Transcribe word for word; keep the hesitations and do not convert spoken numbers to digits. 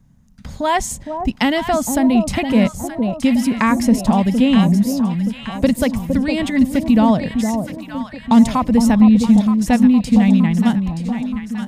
Plus, the N F L Sunday Ticket gives you access to all the games, but it's like three hundred fifty dollars on top of the seventy-two ninety-nine a month.